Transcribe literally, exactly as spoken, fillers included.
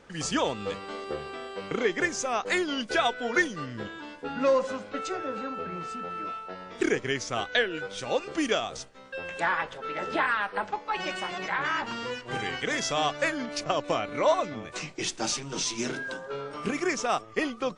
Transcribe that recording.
Visión. Regresa el Chapulín. Lo sospeché desde un principio. Regresa el Chompiras. Ya, Chompiras, ya. Tampoco hay que exagerar. Regresa el Chaparrón. Está siendo cierto. Regresa el Doctor